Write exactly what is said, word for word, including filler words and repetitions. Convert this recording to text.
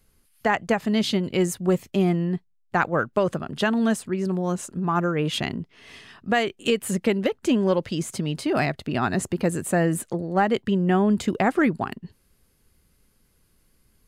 that definition is within that word, both of them, gentleness, reasonableness, moderation. But it's a convicting little piece to me too, I have to be honest, because it says, let it be known to everyone.